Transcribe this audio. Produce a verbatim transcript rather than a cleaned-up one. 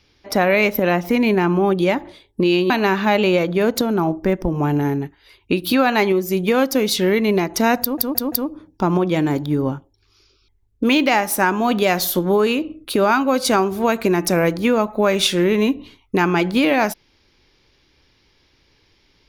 tarehe thelathini na moja ni yenye na hali ya joto na upepo mwanana, ikiwa na nyuzi joto ishirini na tatu pamoja na jua. Mida ya saa moja asubuhi, kiwango cha mvua kinatarajiwa kuwa ishirini na majira